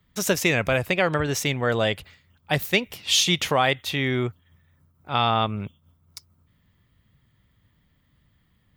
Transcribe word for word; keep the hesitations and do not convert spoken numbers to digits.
I've seen it, but I think I remember the scene where like I think she tried to um